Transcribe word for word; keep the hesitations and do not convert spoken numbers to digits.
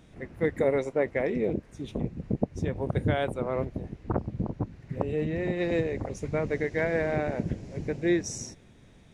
Какой красота, и птички все болтыхаются в воронке. Е-е-е, красота-то какая! Ну-ка,